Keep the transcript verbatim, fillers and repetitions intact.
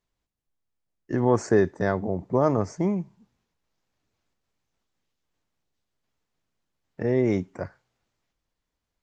E você tem algum plano assim? Eita.